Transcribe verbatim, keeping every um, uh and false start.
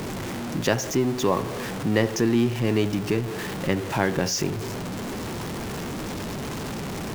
Justin Zhuang, Natalie Hennedige, and Parga Singh.